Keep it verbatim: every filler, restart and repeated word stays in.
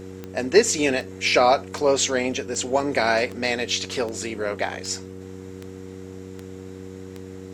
And this unit shot close range at this one guy, managed to kill zero guys.